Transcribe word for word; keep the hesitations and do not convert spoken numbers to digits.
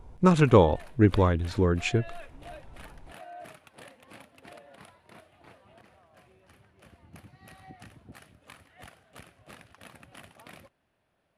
"Not at all," replied his lordship.